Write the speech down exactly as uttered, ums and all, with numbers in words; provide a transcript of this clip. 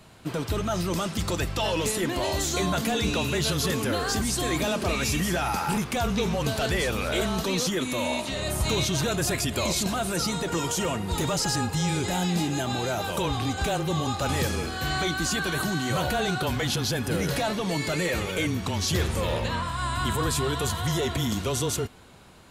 Autor más romántico de todos los tiempos, el McAllen Convention Center se viste de gala para recibir a Ricardo Montaner en concierto. Con sus grandes éxitos y su más reciente producción, te vas a sentir tan enamorado con Ricardo Montaner. veintisiete de junio, McAllen Convention Center, Ricardo Montaner en concierto. Informes y boletos V I P dos dos